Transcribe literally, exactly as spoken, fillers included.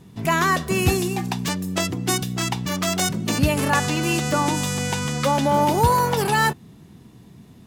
Katy, bien rapidito, como un